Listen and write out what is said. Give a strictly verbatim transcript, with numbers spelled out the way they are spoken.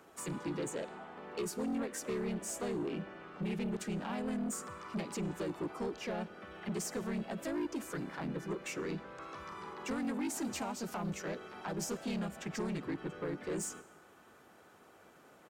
Simply Visit is one you experience slowly, moving between islands, connecting with local culture, and discovering a very different kind of luxury. During a recent charter fan trip, I was lucky enough to join a group of brokers